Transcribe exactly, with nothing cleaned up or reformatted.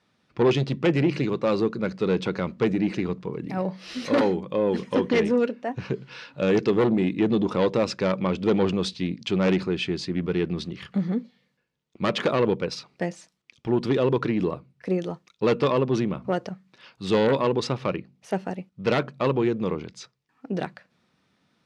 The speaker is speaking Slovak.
Položím ti päť rýchlych otázok, na ktoré čakám päť rýchlych odpovedí. Oh. Oh, oh, okay. Je to veľmi jednoduchá otázka. Máš dve možnosti. Čo najrýchlejšie si vyber jednu z nich. Uh-huh. Mačka alebo pes? Pes. Plutvy alebo krídla? Krídla. Leto alebo zima? Leto. Zoo alebo safari? Safari. Drak alebo jednorožec? Drak.